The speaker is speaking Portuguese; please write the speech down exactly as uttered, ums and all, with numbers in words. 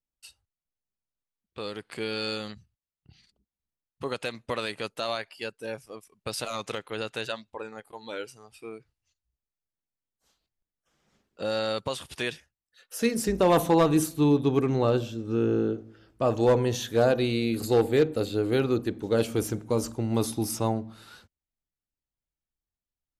Porque, porque até me perdi, que eu estava aqui até a a pensar noutra coisa, até já me perdi na conversa, não foi? Ah, posso repetir? Sim, sim, estava a falar disso do, do Bruno Lage, de, pá, do homem chegar e resolver, estás a ver? Do tipo, o gajo foi sempre quase como uma solução